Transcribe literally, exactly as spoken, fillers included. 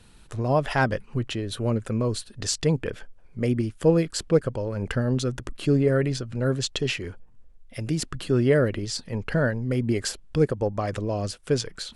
The law of habit, which is one of the most distinctive, may be fully explicable in terms of the peculiarities of nervous tissue, and these peculiarities, in turn, may be explicable by the laws of physics.